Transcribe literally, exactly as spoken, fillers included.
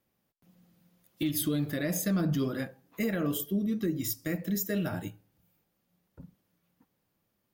Il suo interesse maggiore era lo studio degli spettri stellari.